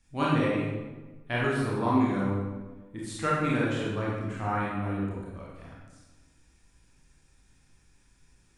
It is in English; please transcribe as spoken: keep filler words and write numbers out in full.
One day, ever so long ago, it struck me that I should like to try and write a book about cats.